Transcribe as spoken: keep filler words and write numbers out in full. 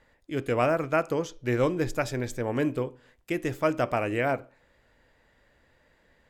y te va a dar datos de dónde estás en este momento, qué te falta para llegar